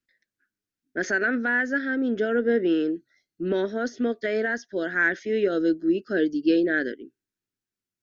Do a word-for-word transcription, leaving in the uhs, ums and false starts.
مثلا وضع همینجا رو ببین، ماهاست ما غیر از پرحرفی و یاوه‌گویی کار دیگه ای نداریم.